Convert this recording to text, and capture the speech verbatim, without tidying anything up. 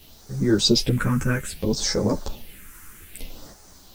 Your system contacts both show up.